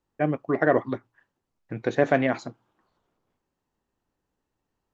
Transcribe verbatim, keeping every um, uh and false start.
تعمل كل حاجه لوحدها. انت شايف اني احسن؟